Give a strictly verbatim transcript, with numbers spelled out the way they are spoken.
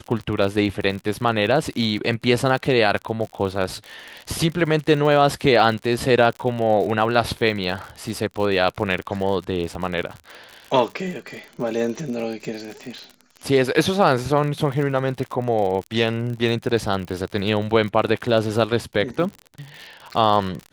culturas de diferentes maneras y empiezan a crear como cosas simplemente nuevas que antes era como una blasfemia, si se podía poner como de esa manera. Ok, ok, vale, entiendo lo que quieres decir. Sí, es- esos avances son, son genuinamente como bien, bien interesantes. He tenido un buen par de clases al respecto. Ujú. Am,